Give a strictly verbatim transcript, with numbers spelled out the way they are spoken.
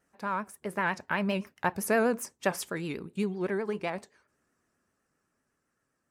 Talks is that I make episodes just for you. You literally get